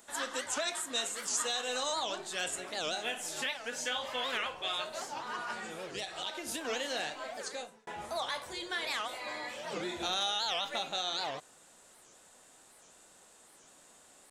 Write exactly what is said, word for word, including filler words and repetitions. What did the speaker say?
That's what the text message said at all, Jessica. Right? Let's check the cell phone outbox. Yeah, I can zoom right into that. Let's go. Oh, I cleaned mine out. Uh,